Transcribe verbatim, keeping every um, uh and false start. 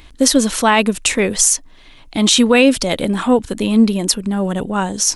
This was a flag of truce, and she waved it in the hope that the Indians would know what it was.